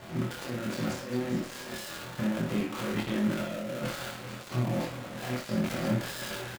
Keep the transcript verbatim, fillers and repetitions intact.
すいません。The equation of oh, excellent.